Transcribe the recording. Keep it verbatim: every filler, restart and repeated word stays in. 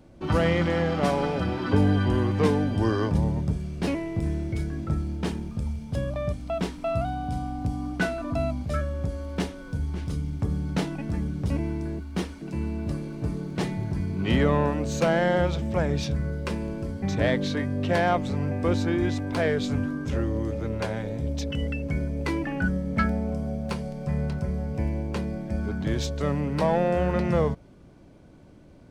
Raining all over the world. Neon signs are flashing, taxi cabs and buses passing through the night. The distant moaning of